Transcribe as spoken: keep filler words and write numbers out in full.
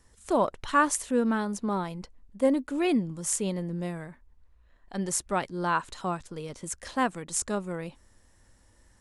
Thought passed through a man's mind, then a grin was seen in the mirror, and the sprite laughed heartily at his clever discovery.